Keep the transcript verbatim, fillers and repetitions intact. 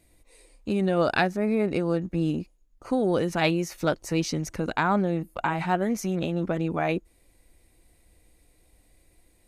You know, I figured it would be cool if I use fluctuations, because I don't know if I haven't seen anybody write